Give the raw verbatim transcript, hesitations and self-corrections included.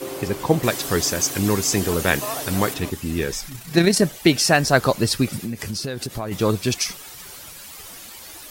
is a complex process and not a single event, and might take a few years. There is a big sense I got this week in the Conservative Party, George, of just tr-